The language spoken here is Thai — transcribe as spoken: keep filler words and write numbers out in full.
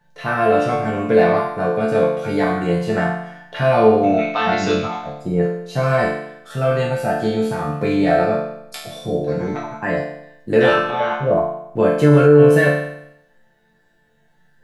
ถ้าเราชอบทางนู้นไปแล้วอะเราก็จะพยายามเรียนใช่ไหมถ้าเรามุ่งไปการเรียนภาสุดษาจีนใช่คือเราเรียนภาษาจีนอยู่สามปีอะแล้วแบบโอ้โหรู้ได้อะแล้วแบบยากมาก เหรอ我就会用噻